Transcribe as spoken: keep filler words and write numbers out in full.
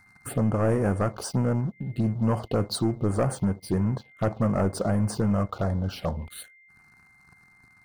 von drei Erwachsenen, die noch dazu bewaffnet sind, hat man als Einzelner keine Chance.